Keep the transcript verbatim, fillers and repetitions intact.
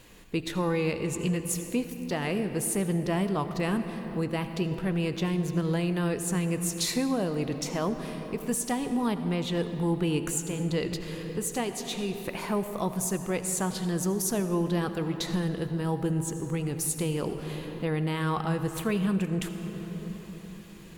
Victoria is in its fifth day of a seven-day lockdown, with Acting Premier James Merlino saying it's too early to tell if the statewide measure will be extended. The state's Chief Health Officer Brett Sutton has also ruled out the return of Melbourne's Ring of Steel. There are now over three hundred